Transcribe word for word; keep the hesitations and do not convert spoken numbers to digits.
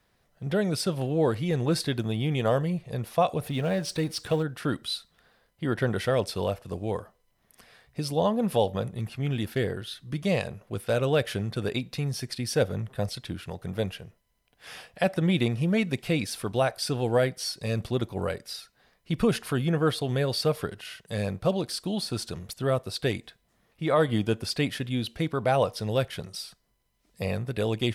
And during the Civil War, he enlisted in the Union Army and fought with the United States Colored Troops. He returned to Charlottesville after the war. His long involvement in community affairs began with that election to the eighteen sixty-seven Constitutional Convention. At the meeting, he made the case for black civil rights and political rights. He pushed for universal male suffrage and public school systems throughout the state. He argued that the state should use paper ballots in elections, and the delegation